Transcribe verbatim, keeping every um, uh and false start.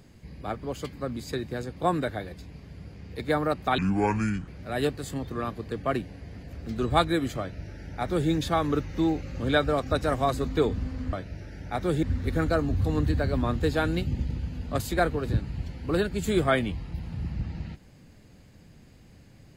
ভারতবর্ষ তথা বিশ্বের ইতিহাসে কম দেখা গেছে। একে আমরা তালিবানি রাজত্বের সঙ্গে তুলনা করতে পারি। দুর্ভাগ্যের বিষয়, এত হিংসা, মৃত্যু, মহিলাদের অত্যাচার হওয়া সত্ত্বেও এত এখানকার মুখ্যমন্ত্রী তাকে মানতে চাননি, অস্বীকার করেছেন, বলেছেন কিছুই হয়নি।